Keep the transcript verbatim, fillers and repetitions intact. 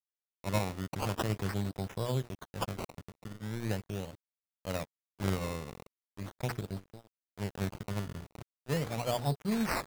Voilà, vu que après avec la zone de confort, il faut que ça fasse un peu plus mieux, et un peu, euh, voilà. Et, euh, et je pense que le résultat est très bien. Alors en plus,